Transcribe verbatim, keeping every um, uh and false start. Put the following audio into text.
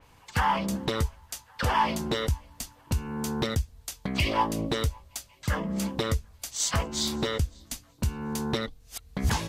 eins, drei, vier, fünf, sechs.